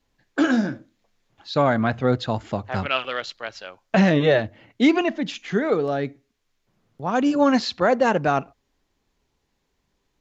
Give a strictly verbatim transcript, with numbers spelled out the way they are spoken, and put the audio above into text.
Sorry, my throat's all fucked Have up. Have another espresso. Yeah. Even if it's true, like, why do you want to spread that about